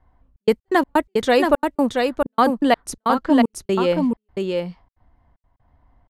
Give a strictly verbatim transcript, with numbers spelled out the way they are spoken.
எத்தனை வாட்டி ட்ரை பண்ணாலும் ட்ரை பண்ணாலும் லைட்ஸ் பார்க்க முடியலையே.